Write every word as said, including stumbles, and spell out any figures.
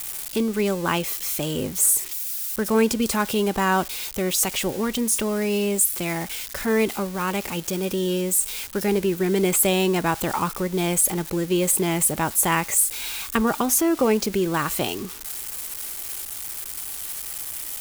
in real life faves. We're going to be talking about their sexual origin stories, their current erotic identities. We're going to be reminiscing about their awkwardness and obliviousness about sex. And we're also going to be laughing.